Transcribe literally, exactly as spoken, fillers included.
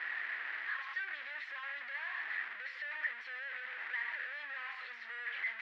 After leaving Florida, the storm continued with rapidly northeastward and